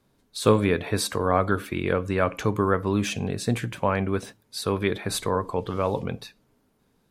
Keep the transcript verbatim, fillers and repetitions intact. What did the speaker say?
Soviet historiography of the October Revolution is intertwined with Soviet historical development.